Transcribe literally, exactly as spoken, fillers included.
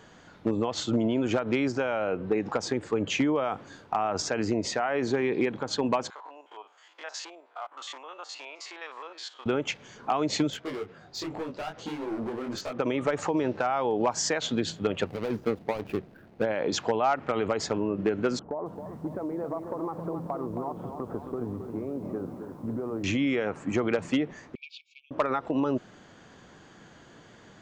nos nossos meninos, já desde a da educação infantil, a, as séries iniciais e a educação básica como um todo. E assim, aproximando a ciência e levando o estudante ao ensino superior. Sem contar que o governo do estado também vai fomentar o acesso do estudante através do transporte é, escolar, para levar esse aluno dentro das escolas, e também levar formação para os nossos professores de ciências, de biologia, geografia, e o Paraná com